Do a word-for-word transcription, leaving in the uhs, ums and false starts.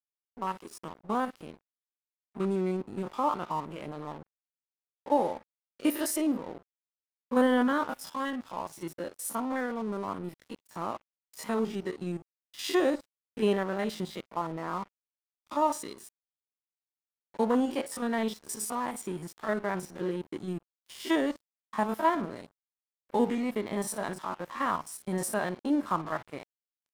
like it's not working when you and your partner aren't getting along. Or if you're single, when an amount of time passes that somewhere along the line you've picked up tells you that you should be in a relationship by now, passes. Or when you get to an age that society has programmed to believe that you should have a family, or be living in a certain type of house, in a certain income bracket,